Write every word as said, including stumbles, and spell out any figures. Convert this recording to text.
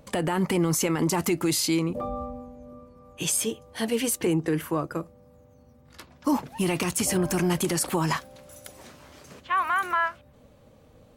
Da Dante non si è mangiato i cuscini. Eh sì, avevi spento il fuoco. Oh, i ragazzi sono tornati da scuola. Ciao mamma!